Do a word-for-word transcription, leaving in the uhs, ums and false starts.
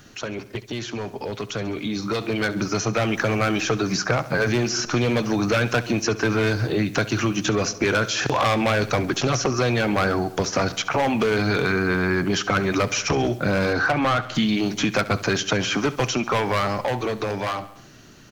w piękniejszym otoczeniu i zgodnym jakby z zasadami, kanonami środowiska, więc tu nie ma dwóch zdań. Takie inicjatywy i takich ludzi trzeba wspierać, a mają tam być nasadzenia, mają powstać klomby, yy, mieszkanie dla pszczół, yy, hamaki, czyli taka też część wypoczynkowa, ogrodowa.